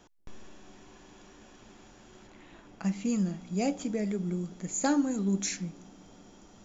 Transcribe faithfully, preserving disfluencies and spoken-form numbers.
афина я тебя люблю ты самый лучший